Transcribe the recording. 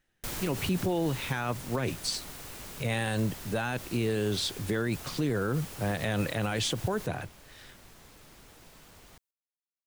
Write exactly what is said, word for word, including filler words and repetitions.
You know, people have rights, and that is very clear, and, and I support that.